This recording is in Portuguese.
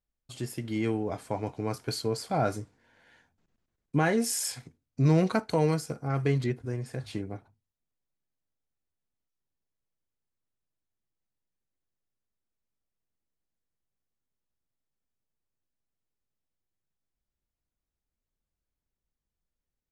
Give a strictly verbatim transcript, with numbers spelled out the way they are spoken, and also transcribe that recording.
de seguir o- a forma como as pessoas fazem. Mas nunca tomo essa- a bendita da iniciativa.